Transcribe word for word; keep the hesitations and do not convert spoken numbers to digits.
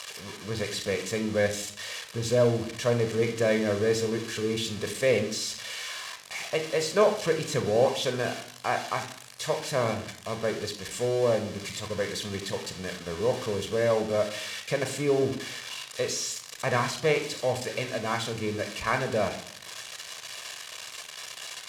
was expecting, with Brazil trying to break down a resolute Croatian defence. It, it's not pretty to watch, and I, I talked uh, about this before, and we could talk about this when we talked about Morocco as well, but kind of feel it's an aspect of the international game that Canada